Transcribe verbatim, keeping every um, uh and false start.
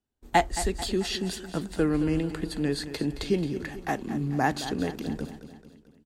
Executions of the remaining prisoners continued at Matchmaking the